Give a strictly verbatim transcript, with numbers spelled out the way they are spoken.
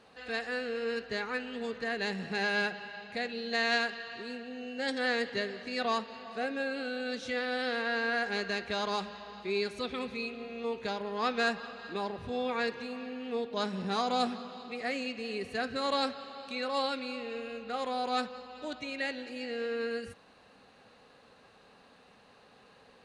فأنت عنه تلهى كلا إنها تذكرة فمن شاء ذكره في صحف مكرمة مرفوعة مطهرة بأيدي سفرة كرام بررة قتل الإنسان